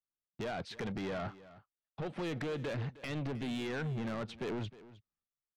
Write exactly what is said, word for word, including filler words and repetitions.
yeah, it's going to be a hopefully a good end of the year. You know, it's it was